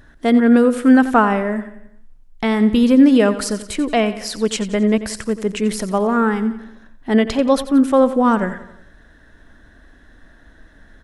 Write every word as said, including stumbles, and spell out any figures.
Then remove from the fire, and beat in the yolks of two eggs which have been mixed with the juice of a lime and a tablespoonful of water.